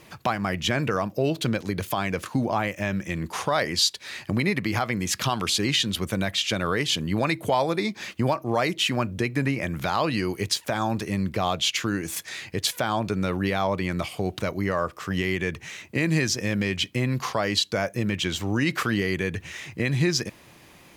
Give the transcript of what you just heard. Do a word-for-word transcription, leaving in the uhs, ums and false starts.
by my gender. I'm ultimately defined of who I am in Christ. And we need to be having these conversations with the next generation. You want equality? You want rights? You want dignity and value? It's found in God's truth. It's found in the reality and the hope that we are created in his image, in Christ. That image is recreated in his